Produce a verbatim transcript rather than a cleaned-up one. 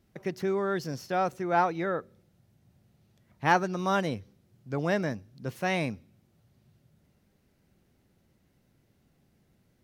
tours and stuff throughout Europe. Having the money, the women, the fame.